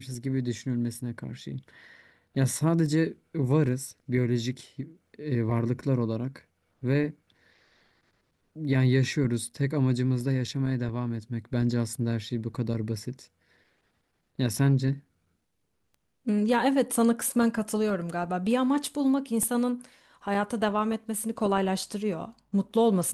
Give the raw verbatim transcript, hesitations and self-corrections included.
gibi düşünülmesine karşıyım. Ya sadece varız biyolojik e, varlıklar olarak ve yani yaşıyoruz. Tek amacımız da yaşamaya devam etmek. Bence aslında her şey bu kadar basit. Ya sence? Hmm, Ya evet, sana kısmen katılıyorum galiba. Bir amaç bulmak insanın hayata devam etmesini kolaylaştırıyor. Mutlu olmasını